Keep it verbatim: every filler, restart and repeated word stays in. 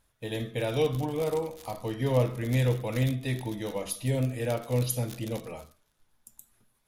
El emperador búlgaro apoyó al primer oponente, cuyo bastión era Constantinopla.